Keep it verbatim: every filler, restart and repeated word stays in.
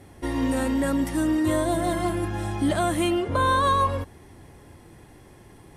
Ngàn năm thương nhớ lỡ hình bóng